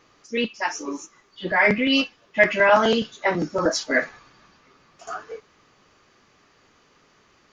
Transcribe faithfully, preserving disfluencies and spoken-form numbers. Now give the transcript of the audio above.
three tehsils: Jagadhri, Tartarahalli and Bilaspur.